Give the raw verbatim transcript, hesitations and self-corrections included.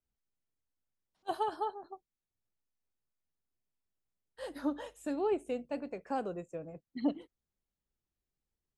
でもすごい選択ってカードですよね。